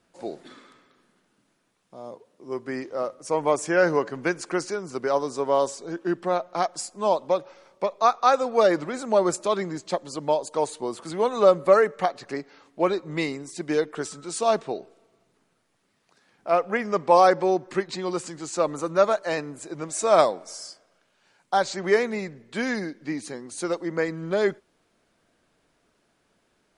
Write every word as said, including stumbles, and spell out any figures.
Uh, there'll be uh, some of us here who are convinced Christians. There'll be others of us who, who perhaps not. But but either way, the reason why we're studying these chapters of Mark's Gospel is because we want to learn very practically what it means to be a Christian disciple. Uh, reading the Bible, preaching or listening to sermons, that never ends in themselves. Actually, we only do these things so that we may know